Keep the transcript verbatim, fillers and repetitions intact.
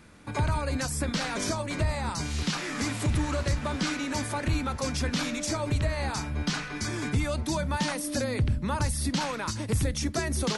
Parole in assemblea, c'ho un'idea. Il futuro dei bambini non fa rima con Celmini, c'ho un'idea. Io ho due maestre, Mara e Simona, e se ci penso non